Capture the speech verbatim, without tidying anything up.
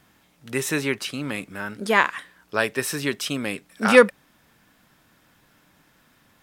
this is your teammate, man. Yeah. Like, this is your teammate. Your uh,